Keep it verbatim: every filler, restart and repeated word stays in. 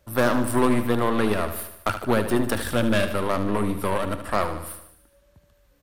fe am flwyddyn o leiaf, ac wedyn dechrau meddwl am lwyddo yn y prawf.